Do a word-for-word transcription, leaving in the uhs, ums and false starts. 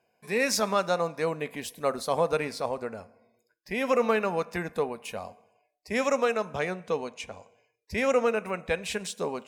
ఇదే సమాధానం దేవుడు నీకు ఇస్తున్నాడు. సహోదరి సహోదరుడా, తీవ్రమైన ఒత్తిడితో వచ్చావు, తీవ్రమైన భయంతో వచ్చావు, తీవ్రమైనటువంటి టెన్షన్స్తో వచ్చావు.